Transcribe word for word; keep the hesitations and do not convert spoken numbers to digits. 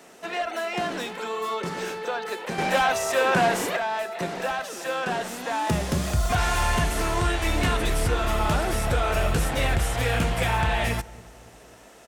Наверное, найдут, только когда все растает, когда все растает. Поцелуй меня в лицо, здорово снег сверкает.